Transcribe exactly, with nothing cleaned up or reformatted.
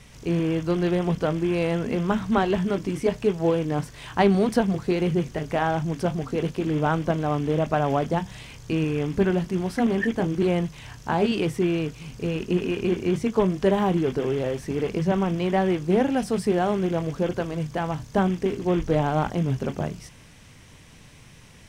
Eh, donde vemos también eh, más malas noticias que buenas. Hay muchas mujeres destacadas, muchas mujeres que levantan la bandera paraguaya, eh, pero lastimosamente también hay ese, eh, eh, ese contrario, te voy a decir, esa manera de ver la sociedad donde la mujer también está bastante golpeada en nuestro país.